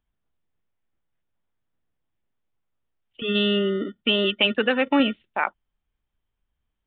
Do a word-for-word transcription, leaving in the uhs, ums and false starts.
Sim, sim, tem tudo a ver com isso, tá?